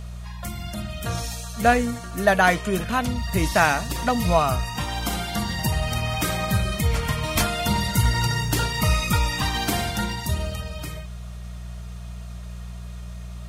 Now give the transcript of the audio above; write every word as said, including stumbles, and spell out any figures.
Đây là đài truyền thanh thị xã Đông Hòa.